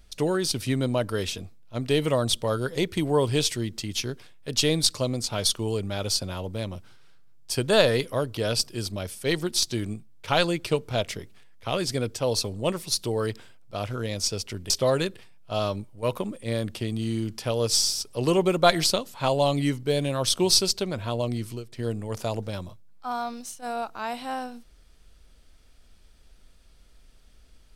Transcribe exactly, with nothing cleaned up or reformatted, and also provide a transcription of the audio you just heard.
Stories of Human Migration. I'm David Arnsparger, A P World History teacher at James Clemens High School in Madison, Alabama. Today, our guest is my favorite student, Kylie Kilpatrick. Kylie's going to tell us a wonderful story about her ancestor. Started. Um, welcome, and can you tell us a little bit about yourself, how long you've been in our school system, and how long you've lived here in North Alabama? Um, so I have